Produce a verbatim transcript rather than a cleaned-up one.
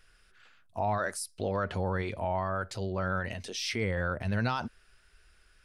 are exploratory, are to learn and to share, and they're not